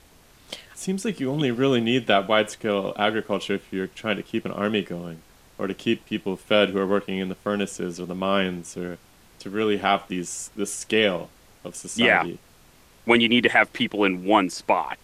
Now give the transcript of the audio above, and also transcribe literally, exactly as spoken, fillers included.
Seems like you only really need that wide-scale agriculture if you're trying to keep an army going, or to keep people fed who are working in the furnaces or the mines, or to really have these this scale of society. Yeah. When you need to have people in one spot.